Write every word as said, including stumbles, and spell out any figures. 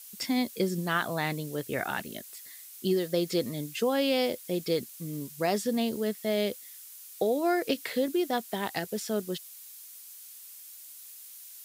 content is not landing with your audience. Either they didn't enjoy it, they didn't resonate with it, or it could be that that episode was